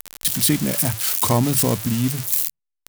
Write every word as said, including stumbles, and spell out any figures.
Fleksibiliteten er kommet for at blive.